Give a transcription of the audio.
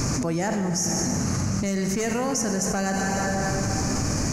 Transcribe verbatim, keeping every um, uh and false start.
apoyarnos. El fierro se les paga